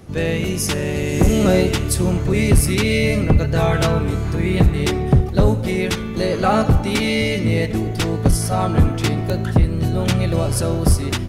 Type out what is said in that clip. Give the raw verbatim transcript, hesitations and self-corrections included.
Bây giờ ngày chum pui riêng nằm cả đào đầu mít tui anh em lâu kia lệ lá tí nè đủ thu cả sam nằm trên các thiên lung nghe loa dâu xì